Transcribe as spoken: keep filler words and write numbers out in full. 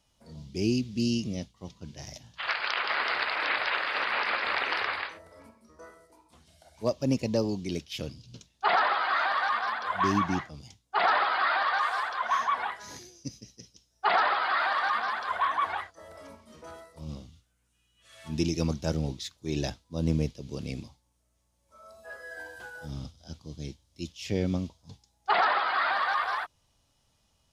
Baby nga crocodile. Wa pa ni kadawog eleksyon. Baby pa man. Oh. Dili ka magtarong og eskwela, mo ni may tabo nimo. Oh, ako kay teacher man ko.